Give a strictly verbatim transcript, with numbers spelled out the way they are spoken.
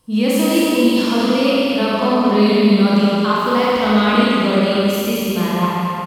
यसरी उनीहरूले रकम रेणु नदी आफूलाई प्रमाणित गर्ने स्थितिमा ल्याए।